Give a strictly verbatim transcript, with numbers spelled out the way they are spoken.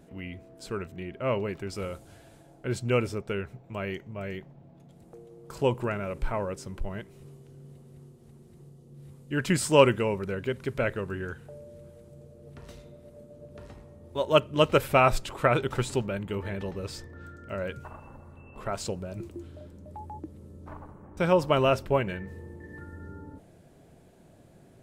we sort of need... Oh, wait, there's a... I just noticed that there, my, my cloak ran out of power at some point. You're too slow to go over there. Get get back over here. Let, let, let the fast crystal men go handle this. Alright. Crystal men. What the hell's my last point in?